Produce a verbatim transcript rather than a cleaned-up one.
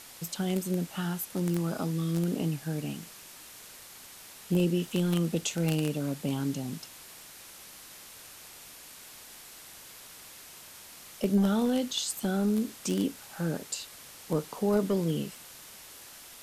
times in the past when you were alone and hurting, maybe feeling betrayed or abandoned. Acknowledge some deep hurt or core belief